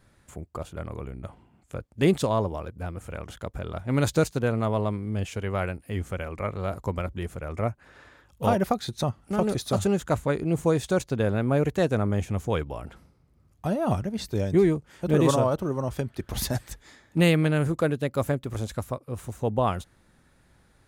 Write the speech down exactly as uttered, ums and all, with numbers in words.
funkar sådär någorlunda. För att det är inte så allvarligt det här med föräldraskap heller. Jag menar, största delen av alla människor i världen är ju föräldrar eller kommer att bli föräldrar. Och, ah, är det faktiskt så? No, faktiskt nu, så. Alltså nu, skaffar, nu får ju största delen, majoriteten av människorna får ju barn. Ah, ja, det visste jag inte. Jo, jo. Jag, trodde det var, jag trodde det var nog femtio procent. Nej, men hur kan du tänka att femtio procent ska få, få, få barn?